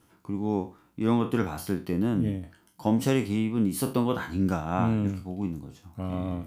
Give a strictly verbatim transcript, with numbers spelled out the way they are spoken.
그리고 이런 것들을 봤을 때는 예. 검찰의 개입은 있었던 것 아닌가 음. 이렇게 보고 있는 거죠. 아. 예.